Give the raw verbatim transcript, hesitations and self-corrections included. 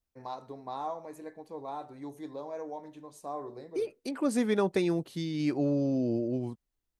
ma- do mal, mas ele é controlado. E o vilão era o Homem Dinossauro, lembra? In- Inclusive, não tem um que o, o